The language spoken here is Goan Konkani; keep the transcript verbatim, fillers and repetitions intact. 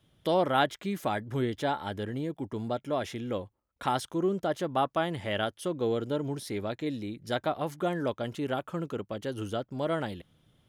तो राजकी फाटभुंयेच्या आदरणीय कुटुंबांतलो आशिल्लो, खास करून ताच्या बापायन हेरातचो गव्हर्नर म्हूण सेवा केल्ली जाका अफगाण लोकांची राखण करपाच्या झुजांत मरण आयलें.